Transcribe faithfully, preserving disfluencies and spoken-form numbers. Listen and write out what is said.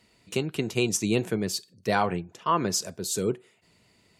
contains the infamous Doubting Thomas episode